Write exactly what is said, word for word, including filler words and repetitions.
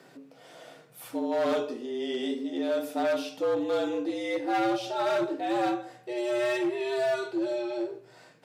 Vor dir verstummen die Herrscher der Erde,